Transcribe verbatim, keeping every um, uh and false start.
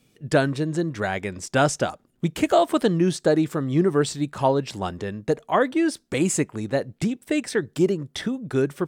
Dungeons and Dragons Dust Up. We kick off with a new study from University College London that argues basically that deepfakes are getting too good for